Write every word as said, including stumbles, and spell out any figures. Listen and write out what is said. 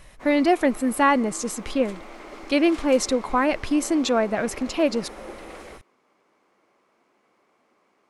Her indifference and sadness disappeared, giving place to a quiet peace and joy that was contagious.